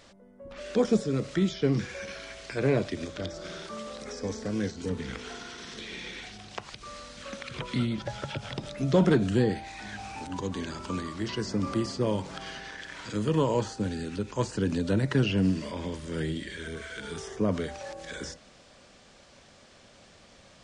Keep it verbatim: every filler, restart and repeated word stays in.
Počeo se da pišem relativno kasno, sa osamnaest godina. I dobre dve godine, ako ne više, sam pisao vrlo osrednje, osrednje da ne kažem ovaj, slabe